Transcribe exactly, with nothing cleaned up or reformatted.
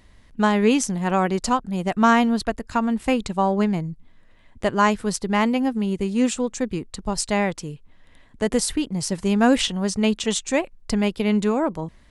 My reason had already taught me that mine was but the common fate of all women, that life was demanding of me the usual tribute to posterity, that the sweetness of the emotion was nature's trick to make it endurable,